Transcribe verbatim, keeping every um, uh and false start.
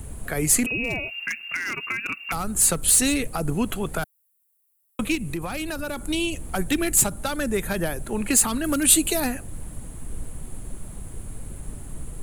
कैसी सिद्धांत सबसे अद्भुत होता है, क्योंकि डिवाइन अगर अपनी अल्टीमेट सत्ता में देखा जाए तो उनके सामने मनुष्य क्या है?